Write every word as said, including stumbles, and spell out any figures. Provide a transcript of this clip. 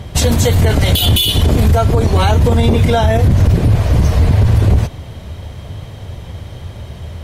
Check करने का, इनका कोई वायर तो नहीं निकला है।